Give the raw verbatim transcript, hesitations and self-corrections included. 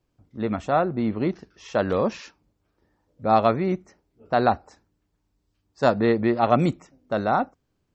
למשל, בעברית שלוש, בערבית תלת. בארמית תלת.